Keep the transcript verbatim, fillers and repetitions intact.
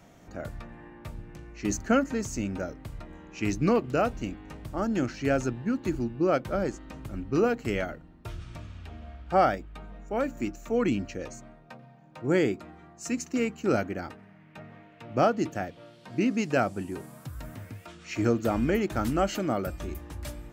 her. She is currently single. She is not dating. Onion, she has a beautiful black eyes and black hair. Height five feet four inches. Weight sixty-eight kilograms. Body type B B W. She holds American nationality.